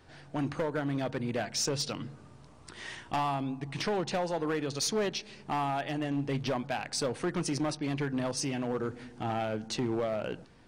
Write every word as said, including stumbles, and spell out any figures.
when programming up an E DAC system. Um, the controller tells all the radios to switch, uh, and then they jump back. So frequencies must be entered in L C N order uh, to, uh,